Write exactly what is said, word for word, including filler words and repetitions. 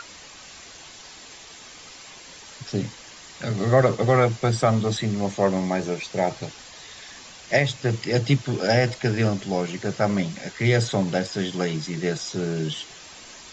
Sim. Agora, agora pensando assim de uma forma mais abstrata, esta é tipo a ética deontológica também, a criação dessas leis e desses